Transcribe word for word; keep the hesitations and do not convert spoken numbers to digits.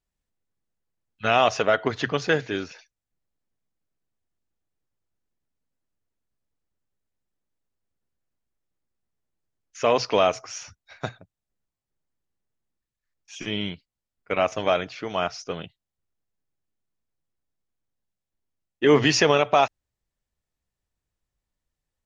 Não, você vai curtir com certeza. Só os clássicos. Sim, Coração Valente filmaço também. Eu vi semana passada,